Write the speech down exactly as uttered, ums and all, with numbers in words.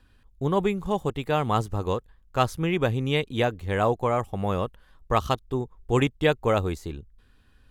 ঊনবিংশ শতিকাৰ মাজভাগত কাশ্মীৰী বাহিনীয়ে ইয়াক ঘেৰাও কৰাৰ সময়ত প্ৰাসাদটো পৰিত্যাগ কৰা হৈছিল।